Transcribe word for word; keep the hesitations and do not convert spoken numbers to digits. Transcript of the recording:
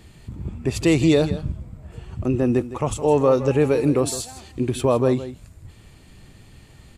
They stay here and then they cross over the river Indus into Swabai.